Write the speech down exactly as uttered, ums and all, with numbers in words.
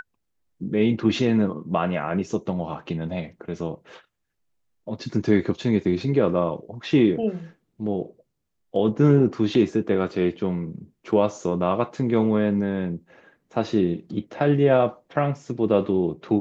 메인 도시에는 많이 안 있었던 것 같기는 해. 그래서 어쨌든 되게 겹치는 게 되게 신기하다. 혹시 응. 뭐 어느 도시에 있을 때가 제일 좀 좋았어? 나 같은 경우에는 사실 이탈리아, 프랑스보다도